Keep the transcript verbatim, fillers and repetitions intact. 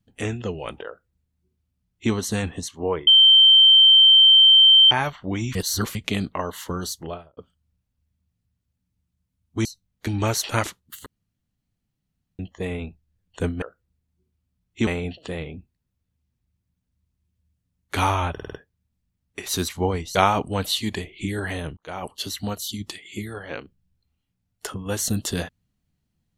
in the wonder. It was in his voice. Have we forsaken our first love? We must have the thing, the main thing. God is his voice. God wants you to hear him. God just wants you to hear him, to listen to him.